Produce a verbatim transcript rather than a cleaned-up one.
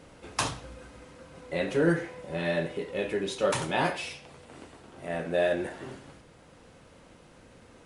enter, and hit enter to start the match, and then